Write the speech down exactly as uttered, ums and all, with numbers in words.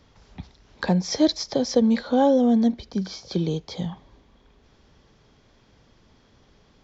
концерт стаса михайлова на пятидесятилетие